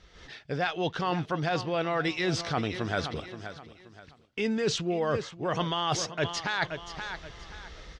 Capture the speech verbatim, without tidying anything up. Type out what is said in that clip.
That will come from Hezbollah and already is coming from Hezbollah. In this war where Hamas attacked